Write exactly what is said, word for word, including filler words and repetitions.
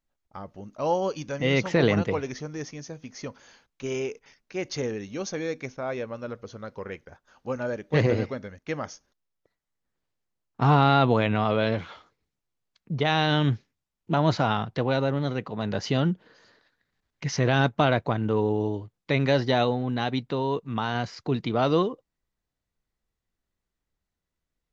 Apun- Oh, y también son como una Excelente. colección de ciencia ficción. Que, qué chévere. Yo sabía de que estaba llamando a la persona correcta. Bueno, a ver, cuéntame, cuéntame. ¿Qué más? Ah, bueno, a ver. Ya vamos a, te voy a dar una recomendación que será para cuando tengas ya un hábito más cultivado